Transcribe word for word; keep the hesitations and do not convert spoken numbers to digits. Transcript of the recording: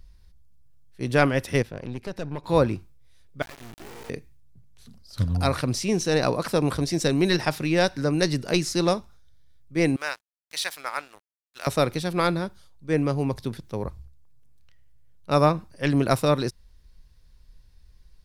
في جامعة حيفا اللي كتب مقالي بعد خمسين سنة أو أكثر من خمسين سنة من الحفريات لم نجد أي صلة بين ما كشفنا عنه الآثار كشفنا عنها وبين ما هو مكتوب في التوراة. هذا علم الآثار.